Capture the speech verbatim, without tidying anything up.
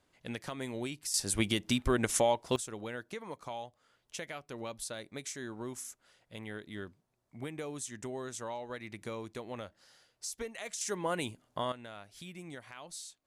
in the coming weeks as we get deeper into fall, closer to winter. Give them a call. Check out their website. Make sure your roof and your, your windows, your doors are all ready to go. Don't want to spend extra money on uh, heating your house.